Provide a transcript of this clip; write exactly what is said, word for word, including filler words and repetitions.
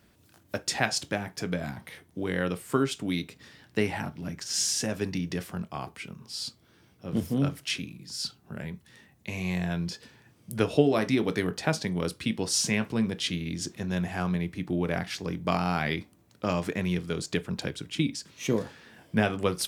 a test back to back where the first week they had like seventy different options of, mm-hmm. of cheese, right? And the whole idea, what they were testing was people sampling the cheese and then how many people would actually buy of any of those different types of cheese. Sure. Now, what's